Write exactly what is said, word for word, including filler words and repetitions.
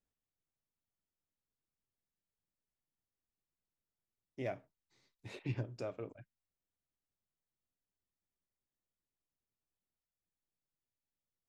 Yeah. Yeah, definitely.